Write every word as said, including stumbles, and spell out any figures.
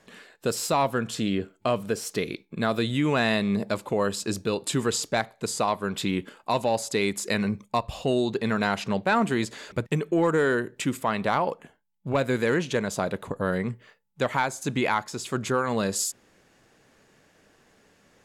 the sovereignty of the state. Now, the U N, of course, is built to respect the sovereignty of all states and uphold international boundaries. But in order to find out whether there is genocide occurring, there has to be access for journalists.